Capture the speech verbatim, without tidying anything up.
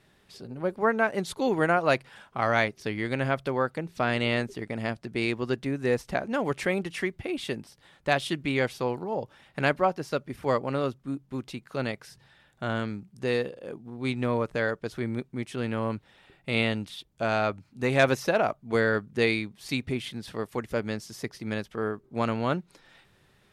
So, like, we're not in school. We're not like, all right, so you're going to have to work in finance. You're going to have to be able to do this. Ta-. No, we're trained to treat patients. That should be our sole role. And I brought this up before at one of those bo- boutique clinics. Um, the we know a therapist. We mu- mutually know him. And uh, they have a setup where they see patients for forty-five minutes to sixty minutes per one-on-one.